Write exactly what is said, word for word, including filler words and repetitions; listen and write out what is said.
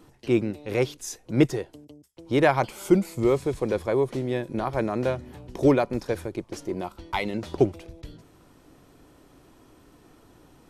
gegen Rechts-Mitte. Jeder hat fünf Würfe von der Freiwurflinie nacheinander. Pro Lattentreffer gibt es demnach einen Punkt.